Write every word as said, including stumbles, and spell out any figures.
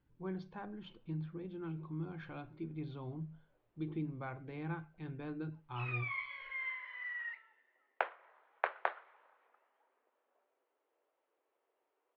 When established in the Regional Commercial Activity Zone between Bardera and Beldet Hawo.